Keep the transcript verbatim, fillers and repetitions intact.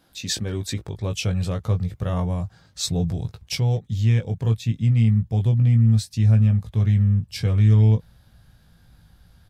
či smerujúcich potlačania základných práv a slobôd. Čo je oproti iným podobným stíhaniam, ktorým čelil,